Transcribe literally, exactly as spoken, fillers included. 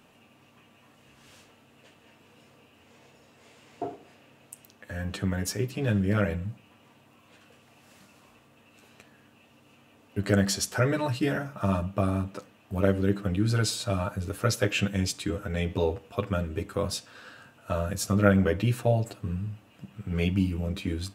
And two minutes eighteen, and we are in. You can access terminal here, uh, but what I would recommend users uh, as the first action is to enable Podman, because uh, it's not running by default. Maybe you want to use